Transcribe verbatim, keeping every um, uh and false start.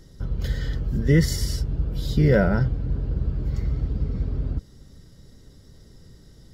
This here